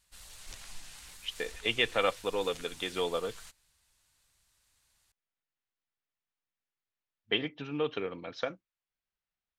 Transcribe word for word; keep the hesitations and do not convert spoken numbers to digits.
İşte Ege tarafları olabilir gezi olarak. Beylikdüzü'nde oturuyorum ben, sen?